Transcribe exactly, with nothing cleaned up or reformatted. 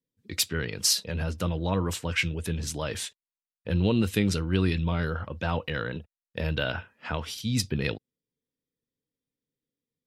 experience and has done a lot of reflection within his life. And one of the things I really admire about Aaron and uh, how he's been able